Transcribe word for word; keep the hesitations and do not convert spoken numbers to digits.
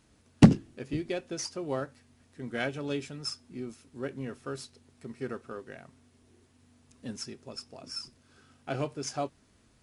If you get this to work, congratulations, you've written your first computer program in C plus plus. I hope this helped.